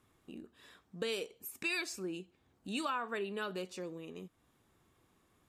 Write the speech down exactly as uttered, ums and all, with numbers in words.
you. But spiritually, you already know that you're winning.